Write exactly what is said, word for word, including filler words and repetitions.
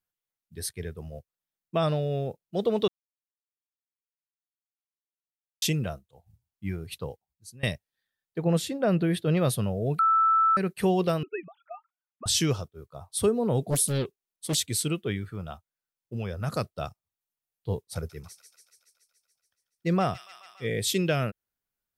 ですけれども、まあ、あの、もともと、親鸞という人ですね。で、この親鸞という人には、その、大きな教団といいますか、宗派というか、そういうものを起こす、組織するというふうな思いはなかったとされています。で、まあ、えー、親鸞